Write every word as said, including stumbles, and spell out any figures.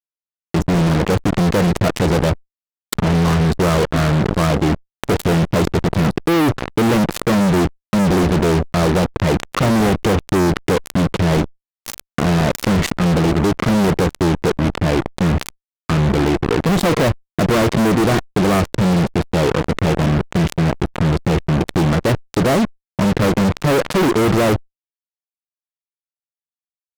email address. You can get in touch as ever online as well um, via the Twitter and Facebook accounts. All the links from the Unbelievable uh, webpage, premier dot org dot U K uh, slash unbelievable, premier dot org dot U K slash unbelievable. We're going to take a, a break and we'll do that for the last ten minutes or so of the programme, finishing up this conversation between my guests today on the programme Holy Audrey